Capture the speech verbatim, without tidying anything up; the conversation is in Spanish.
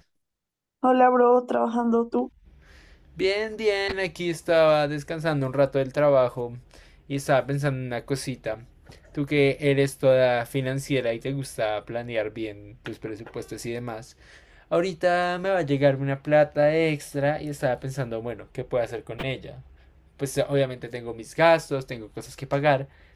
Hola, bro, trabajando tú. Bien, bien, aquí estaba descansando un rato del trabajo y estaba pensando en una cosita. Tú que eres toda financiera y te gusta planear bien tus presupuestos y demás. Ahorita me va a llegar una plata extra y estaba pensando, bueno, ¿qué puedo hacer con ella? Pues obviamente tengo mis gastos, tengo cosas que pagar,